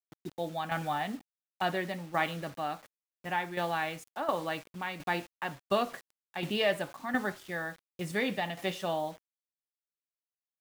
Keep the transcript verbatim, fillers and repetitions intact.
people one-on-one other than writing the book, that I realized, oh, like my, my a book, Ideas of Carnivore Cure, is very beneficial